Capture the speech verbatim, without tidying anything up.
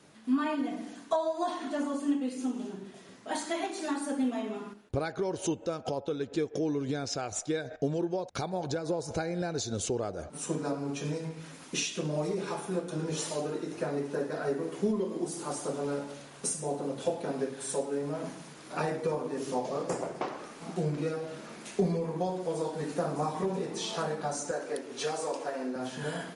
Mayli, Alloh jazosini bersin buni. Boshqa hech narsa demayman. Prokuror suddan qotillikka qo'l urgan shaxsga umrbod qamoq jazosi tayinlanishini so'radi. Sudlanuvchining ijtimoiy xavfli qilmish sodir etganlikdagi aybi to'liq o'z tasdig'ini, isbotini topgan deb hisoblayman. Aybdor deb topib, unga umrbod ozodlikdan mahrum etish tariqasidagi jazo tayinlashni